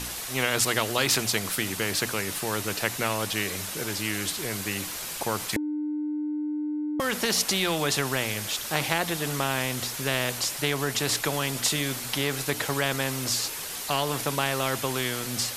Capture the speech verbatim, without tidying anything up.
you know, as like a licensing fee, basically, for the technology that is used in the Quark two. Before this deal was arranged, I had it in mind that they were just going to give the Karemans all of the Mylar balloons